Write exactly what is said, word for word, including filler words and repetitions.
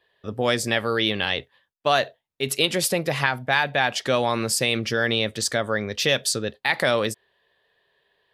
The boys never reunite. But it's interesting to have Bad Batch go on the same journey of discovering the chip so that Echo is